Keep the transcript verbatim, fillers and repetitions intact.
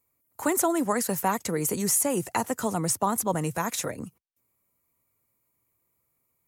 Quince only works with factories that use safe, ethical, and responsible manufacturing.